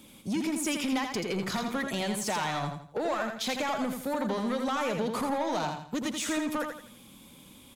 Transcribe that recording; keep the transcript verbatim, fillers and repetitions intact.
You can stay connected in comfort and style. Or check out an affordable and reliable Corolla with a trim for